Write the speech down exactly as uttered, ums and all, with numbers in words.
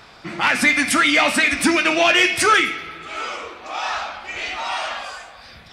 I say the three, y'all say the two and the one in three.